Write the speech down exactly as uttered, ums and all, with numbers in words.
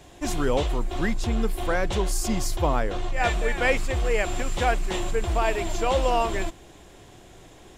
Israel for breaching the fragile ceasefire. Yeah, we basically have two countries been fighting so long.